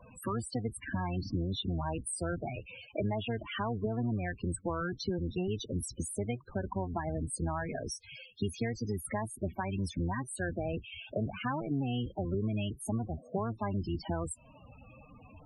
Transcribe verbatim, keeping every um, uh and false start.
first-of-its-kind nationwide survey. It measured how willing Americans were to engage in specific political violence scenarios. He's here to discuss the findings from that survey and how it may illuminate some of the horrifying details